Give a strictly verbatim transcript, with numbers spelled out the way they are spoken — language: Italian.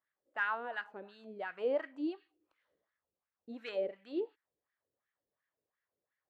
sta la famiglia Verdi, i Verdi,